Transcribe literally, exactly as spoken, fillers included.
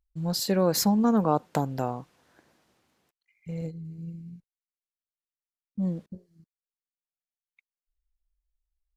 面白い。そんなのがあったんだ。へえ。うんうん。